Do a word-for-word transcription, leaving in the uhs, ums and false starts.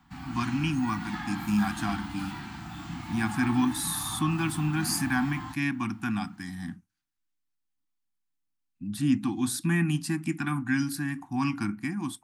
बरनी हुआ करती थी आचार की, या फिर वो सुंदर सुंदर सिरेमिक के बर्तन आते हैं जी, तो उसमें नीचे की तरफ ड्रिल से एक होल करके उस